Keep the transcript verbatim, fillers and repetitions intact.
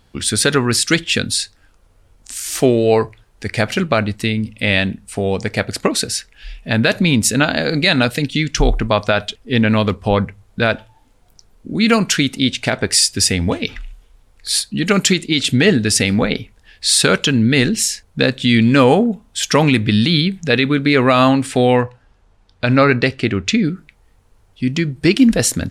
a set of restrictions for the capital budgeting and for the CapEx process. And that means, and I, again, I think you talked about that in another pod, that we don't treat each CapEx the same way. You don't treat each mill the same way. Certain mills that you know, strongly believe that it will be around for another decade or two, you do big investment